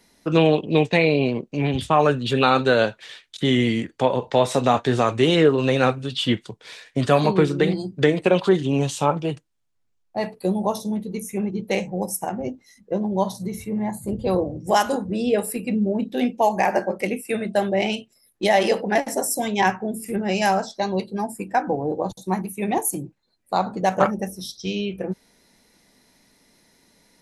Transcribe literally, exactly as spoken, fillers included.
Não, não tem, não fala de nada que po- possa dar pesadelo, nem nada do tipo. Então é uma coisa bem, Sim. bem tranquilinha, sabe? É porque eu não gosto muito de filme de terror, sabe? Eu não gosto de filme assim que eu vá dormir, eu fico muito empolgada com aquele filme também. E aí eu começo a sonhar com o filme aí, eu acho que a noite não fica boa. Eu gosto mais de filme assim, sabe? Que dá pra gente assistir.